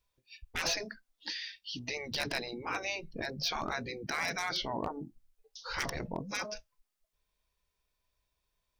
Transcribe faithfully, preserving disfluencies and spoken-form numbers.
passing. He didn't get any money, and so I didn't either, so I'm happy about that.